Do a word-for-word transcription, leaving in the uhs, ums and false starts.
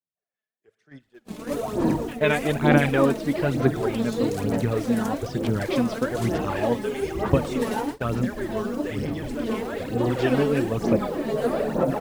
And I, and I know it's because the grain of the wood goes in opposite directions for every tile, but it doesn't. It legitimately looks like